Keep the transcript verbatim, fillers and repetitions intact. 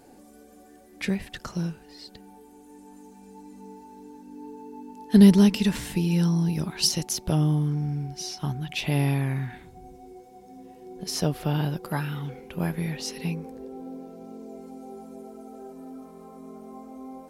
drift closed. And I'd like you to feel your sits bones on the chair, the sofa, the ground, wherever you're sitting.